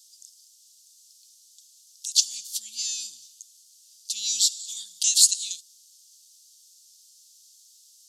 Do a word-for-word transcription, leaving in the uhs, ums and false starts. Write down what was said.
That's right for you, to use our gifts that you have